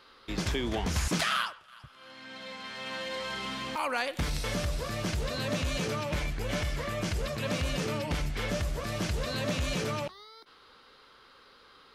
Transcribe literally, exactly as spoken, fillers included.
two one. Stop! All right. Let me go. Let me go. Let me go.